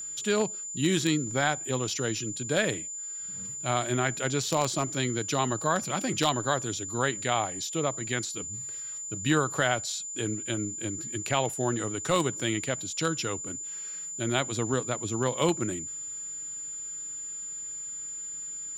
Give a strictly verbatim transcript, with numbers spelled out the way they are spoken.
Still using that illustration today. Uh, and I, I just saw something that John MacArthur, I think John MacArthur is a great guy. He stood up against the, the bureaucrats in, in, in, in California over the COVID thing and kept his church open. And that was a real, that was a real opening.